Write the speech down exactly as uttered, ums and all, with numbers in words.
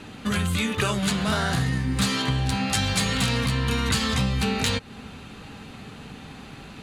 If you don't mind.